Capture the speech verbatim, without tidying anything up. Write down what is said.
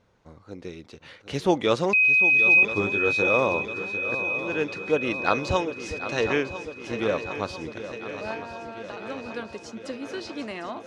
어 근데 이제 계속 여성 계속 여성 보여드려서요. 그래서 오늘은 특별히 남성 스타일을 준비해 봤습니다. 와 남성분들한테 진짜 희소식이네요.